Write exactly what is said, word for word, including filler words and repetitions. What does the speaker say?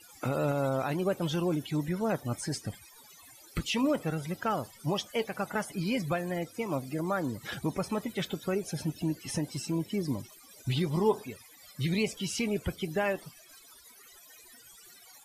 Э, они в этом же ролике убивают нацистов. Почему это развлекалово? Может, это как раз и есть больная тема в Германии? Вы посмотрите, что творится с антисемитизмом. В Европе еврейские семьи покидают